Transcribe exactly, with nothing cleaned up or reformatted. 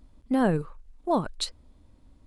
No, what?